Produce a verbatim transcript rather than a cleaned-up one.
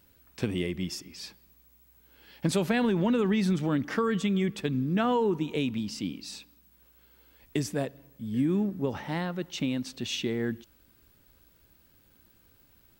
to the A B Cs. And so, family, one of the reasons we're encouraging you to know the A B Cs is that you will have a chance to share